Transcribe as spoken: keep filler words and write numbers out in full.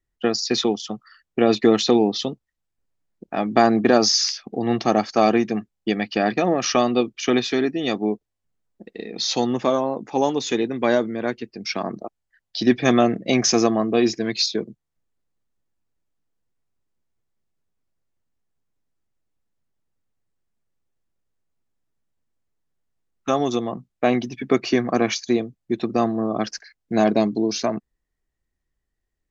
biraz ses olsun, biraz görsel olsun. Yani ben biraz onun taraftarıydım yemek yerken ama şu anda şöyle söyledin ya bu e, sonunu falan, falan da söyledin. Bayağı bir merak ettim şu anda. Gidip hemen en kısa zamanda izlemek istiyorum. Tamam o zaman. Ben gidip bir bakayım, araştırayım. YouTube'dan mı artık nereden bulursam